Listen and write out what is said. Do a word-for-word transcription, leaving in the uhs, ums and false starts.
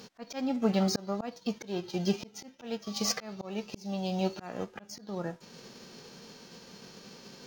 Хотя не будем забывать и третью — дефицит политической воли к изменению правил процедуры.